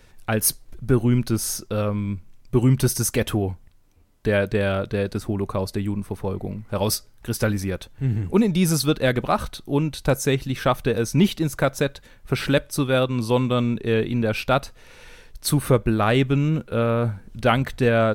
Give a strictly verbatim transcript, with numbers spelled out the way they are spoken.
als berühmtes, ähm, berühmtestes Ghetto der, der, der, des Holocaust, der Judenverfolgung herauskristallisiert. Mhm. Und in dieses wird er gebracht und tatsächlich schafft er es, nicht ins K Z verschleppt zu werden, sondern äh, in der Stadt zu verbleiben, äh, dank der